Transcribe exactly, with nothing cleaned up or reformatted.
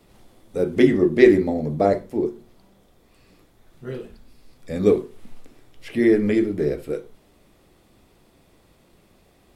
that beaver bit him on the back foot. Really? And look, scared me to death. That